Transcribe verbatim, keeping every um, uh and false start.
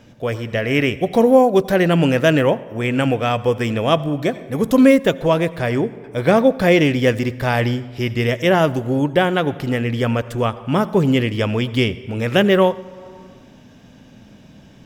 Kwa ihinda riri gukorwo gutari na mung'ethaniro wina mugambo thiini wa bunge ni gutumite kwage kayu ga gukairiria thirikari hindi iria irathugunda na gukinyaniria matua ma kuhinyiriria muingi. Mung'ethaniro